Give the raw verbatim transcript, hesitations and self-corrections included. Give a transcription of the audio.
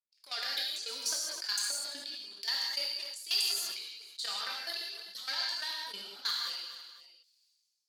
କଡ଼ରେ ଯେଉଁ ସବୁ ଘାସ ଖଣ୍ଡି ବୁଦା ଥାଏ ସେ ସବୁରେ ଚଅଁର କରି ଧଳା ଧଳା ନିଆଁ ବାହାରେ।